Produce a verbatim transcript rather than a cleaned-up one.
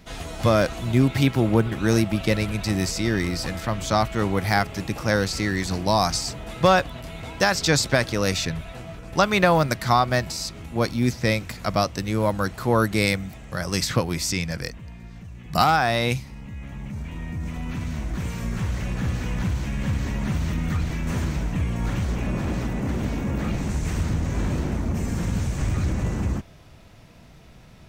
but new people wouldn't really be getting into the series, and From Software would have to declare a series a loss. But that's just speculation. Let me know in the comments what you think about the new Armored Core game, or at least what we've seen of it. Bye!